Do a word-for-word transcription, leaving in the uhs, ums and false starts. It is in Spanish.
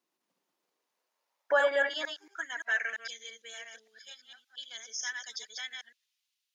Por el oriente con la parroquia del Beato Eugenio y las de San Cayetano.